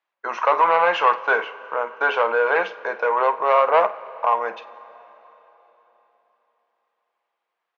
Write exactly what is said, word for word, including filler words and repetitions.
Euskalduna nahi sortzez, frantzesa legez eta europearra ametsa.